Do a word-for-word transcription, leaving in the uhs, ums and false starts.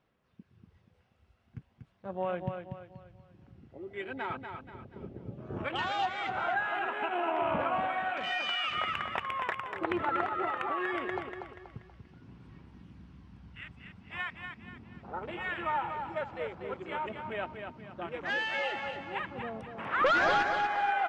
Jawohl. Hallo, die Renner. Renner! Nach links rüber, überstehen. Und sie haben nicht mehr.